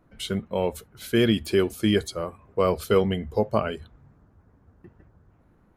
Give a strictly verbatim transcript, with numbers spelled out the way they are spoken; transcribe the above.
of fairy tale theatre while filming Popeye.